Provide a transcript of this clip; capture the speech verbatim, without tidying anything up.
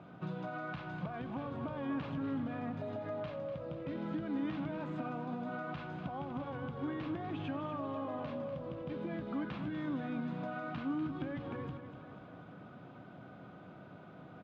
My voice, my instrument, it's universal, over every nation. It's a good feeling to take this.